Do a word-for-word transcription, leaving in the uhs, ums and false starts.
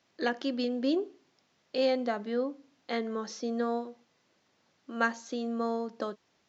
Lucky Bin Bin, A and W, and Massimo, Massimo Dutti.